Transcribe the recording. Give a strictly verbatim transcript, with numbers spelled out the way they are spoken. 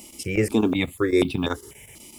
He is going to be a free agent